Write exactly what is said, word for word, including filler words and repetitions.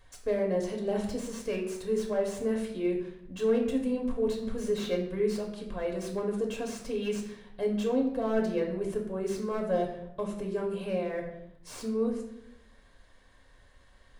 Baronet had left his estates to his wife's nephew, joined to the important position Bruce occupied as one of the trustees and joint guardian with the boy's mother of the young heir. Smooth